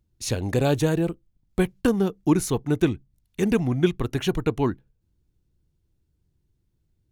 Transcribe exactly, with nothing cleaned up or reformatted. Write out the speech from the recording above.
ശങ്കരാചാര്യർ പെട്ടെന്ന് ഒരു സ്വപ്നത്തിൽ എന്റെ മുന്നിൽ പ്രത്യക്ഷപ്പെട്ടപ്പോൾ